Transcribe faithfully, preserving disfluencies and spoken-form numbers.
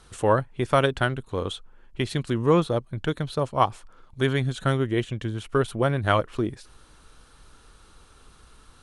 Before he thought it time to close, he simply rose up and took himself off, leaving his congregation to disperse when and how it pleased.